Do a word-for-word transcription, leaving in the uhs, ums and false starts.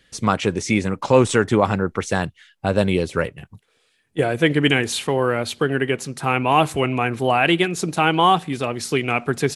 much of the season, closer to one hundred percent uh, than he is right now. Yeah, I think it'd be nice for uh, Springer to get some time off. Wouldn't mind Vladdy getting some time off. He's obviously not participating